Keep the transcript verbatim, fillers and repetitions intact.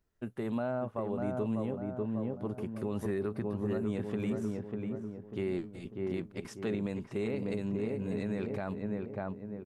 El tema El favorito tema mío, favorito mío, porque porque considero que tuve una considero que niñez tuve una feliz, niñez feliz, que, que, que que experimenté en, experimenté en, en en el el, campo. en el campo.